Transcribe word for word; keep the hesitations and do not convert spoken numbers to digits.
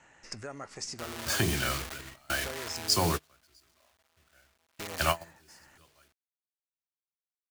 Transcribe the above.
W ramach festiwalu. You know, my solar plexus is off. Okay. And all